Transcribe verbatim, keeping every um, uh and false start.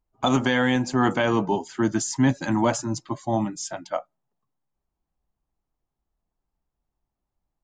Other variants are available through the Smith and Wesson's Performance Center.